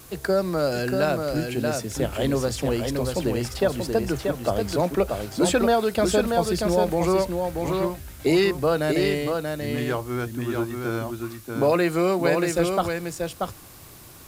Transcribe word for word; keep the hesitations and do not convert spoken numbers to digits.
Et comme, euh, et comme la euh, plus que nécessaire rénovation et extension des vestiaires du stade de foot, par exemple. Monsieur le maire de Quinssaines, Francis Nouan, bonjour. bonjour. Et bonne année. Et bonne année. Meilleurs vœux à tous vos auditeurs. Bon, les vœux, ouais, bon, message, ouais, par... message par...